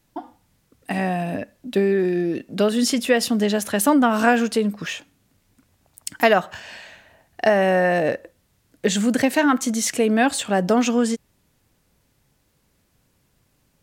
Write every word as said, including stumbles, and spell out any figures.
euh, de, dans une situation déjà stressante, d'en rajouter une couche. Alors, euh, je voudrais faire un petit disclaimer sur la dangerosité